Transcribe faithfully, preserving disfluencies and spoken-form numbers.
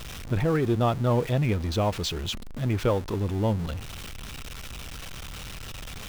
But Harry did not know any of these officers, and he felt a little lonely.